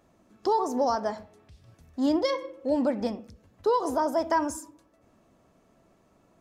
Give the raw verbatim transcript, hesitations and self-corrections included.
тоғыз болады. Енді он бірден тоғызды азайтамыз.